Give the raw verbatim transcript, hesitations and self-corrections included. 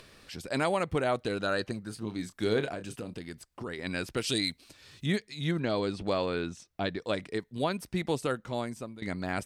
And I want to put out there that I think this movie's good. I just don't think it's great. And especially, you you know as well as I do, like if once people start calling something a masterpiece,